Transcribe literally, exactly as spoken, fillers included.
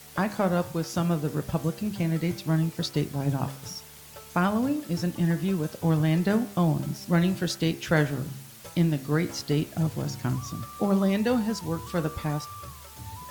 I caught up with some of the Republican candidates running for statewide office. Following is an interview with Orlando Owens, running for state treasurer in the great state of Wisconsin. Orlando has worked for the past